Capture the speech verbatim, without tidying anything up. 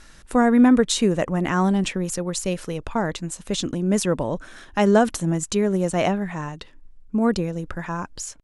For I remember, too, that when Alan and Teresa were safely apart and sufficiently miserable, I loved them as dearly as I ever had. More dearly, perhaps.